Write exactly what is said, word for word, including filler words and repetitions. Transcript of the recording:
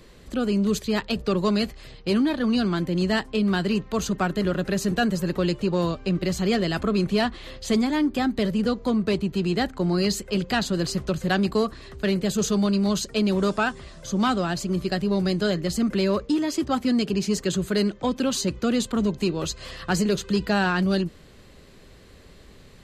de Industria Héctor Gómez en una reunión mantenida en Madrid. Por su parte, los representantes del colectivo empresarial de la provincia señalan que han perdido competitividad, como es el caso del sector cerámico frente a sus homónimos en Europa, sumado al significativo aumento del desempleo y la situación de crisis que sufren otros sectores productivos. Así lo explica Anuel